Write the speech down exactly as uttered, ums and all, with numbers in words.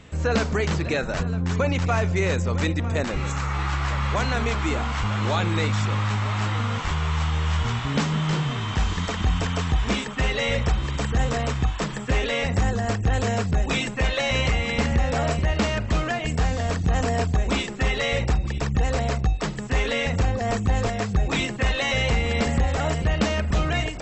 Celebrate together twenty-five years of independence. One Namibia, one nation. We celebrate, celebrate, celebrate, celebrate. We celebrate, celebrate, celebrate. We celebrate, celebrate, celebrate, celebrate. We celebrate, celebrate.